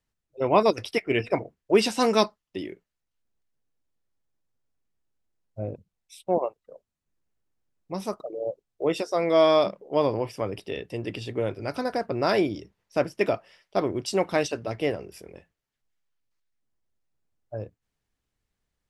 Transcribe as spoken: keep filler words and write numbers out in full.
でもわざわざ来てくれる。しかも、お医者さんがっていう。はい。そうなんですよ。まさかの、お医者さんがわざわざオフィスまで来て点滴してくれるなんて、なかなかやっぱないサービス。てか、多分うちの会社だけなんですよね。はい。